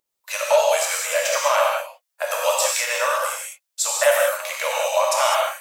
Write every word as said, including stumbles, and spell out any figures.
can always go the extra mile, and the ones who get in early, so everyone can go home on time.